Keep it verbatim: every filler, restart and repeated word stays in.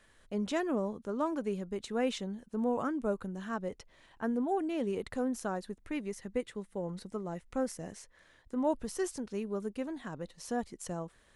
In general, the longer the habituation, the more unbroken the habit, and the more nearly it coincides with previous habitual forms of the life process, the more persistently will the given habit assert itself.